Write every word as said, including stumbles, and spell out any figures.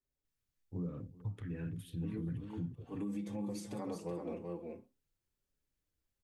Oder populär dürfte nicht unbedingt Louis, Kumpe. Louis Vuitton kostet dreihundert Euro.